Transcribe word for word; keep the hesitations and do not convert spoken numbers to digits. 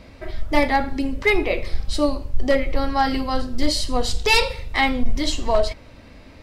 that are being printed. So the return value was, this was ten and this was